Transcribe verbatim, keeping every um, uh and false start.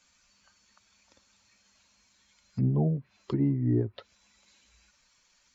Ну, привет.